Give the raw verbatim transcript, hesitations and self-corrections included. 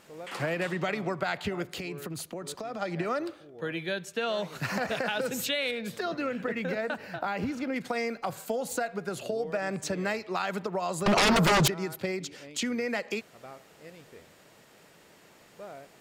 All right, everybody, we're back here with Cade from Sports Club. How you doing? Pretty good still. Hasn't changed. Still doing pretty good. Uh, he's going to be playing a full set with his whole band tonight live at the Roslyn on the Village Idiots page. Tune in at eight. About anything. But